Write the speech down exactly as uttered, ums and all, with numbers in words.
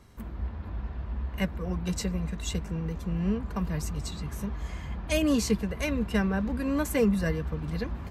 Hep o geçirdiğin kötü şeklindekinin tam tersi geçireceksin. En iyi şekilde, en mükemmel, bugünü nasıl en güzel yapabilirim?